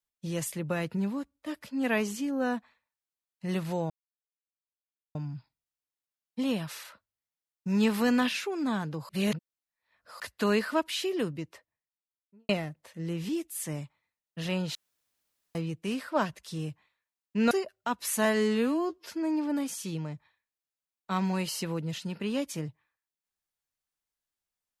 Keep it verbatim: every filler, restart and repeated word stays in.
если бы от него так не разило львом. Лев. Не выношу на дух. Кто их вообще любит? Нет, львицы, женщины и хваткие, но ты абсолютно невыносимы. А мой сегодняшний приятель